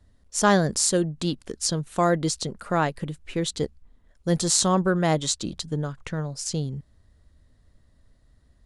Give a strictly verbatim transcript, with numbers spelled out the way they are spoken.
Silence so deep that some far-distant cry could have pierced it lent a somber majesty to the nocturnal scene.